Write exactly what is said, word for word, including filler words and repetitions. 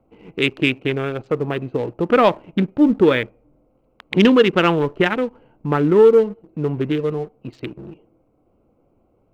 e che che non era stato mai risolto. Però il punto è, i numeri parlavano chiaro, ma loro non vedevano i segni.